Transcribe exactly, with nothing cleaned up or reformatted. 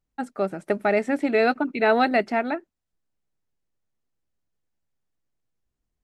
Las cosas. ¿Te parece si luego continuamos la charla?